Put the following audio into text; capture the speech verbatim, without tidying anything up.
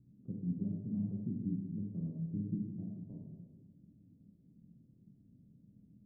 que compleixen els requisits de selecció fixats pel text.